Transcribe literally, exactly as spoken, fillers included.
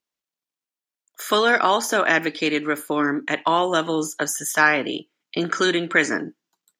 Fuller also advocated reform at all levels of society, including prison.